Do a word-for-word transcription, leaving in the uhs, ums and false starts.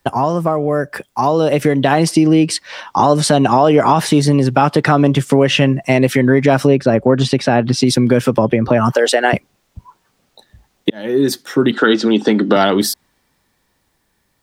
all of our work, all of, if you're in dynasty leagues, all of a sudden all your off season is about to come into fruition. And if you're in redraft leagues, like we're just excited to see some good football being played on Thursday night. Yeah, it is pretty crazy when you think about it. We